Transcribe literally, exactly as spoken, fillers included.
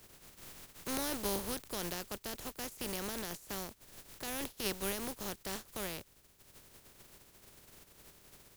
মই বহুত কন্দা-কটা থকা চিনেমা নাচাওঁ কাৰণ সেইবোৰে মোক হতাশ কৰে।